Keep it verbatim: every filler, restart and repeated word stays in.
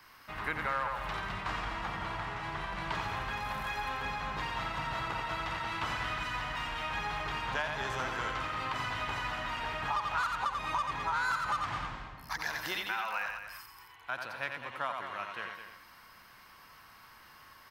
Good girl. That is a good. I gotta get him out of that. That's a heck of a crappie right there.